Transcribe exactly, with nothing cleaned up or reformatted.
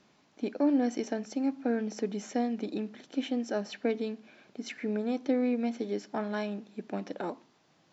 the onus is on Singaporeans to discern the implications of spreading discriminatory messages online he pointed out